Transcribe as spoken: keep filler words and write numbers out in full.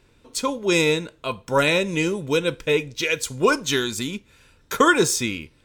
to win a brand new Winnipeg Jets wood jersey, courtesy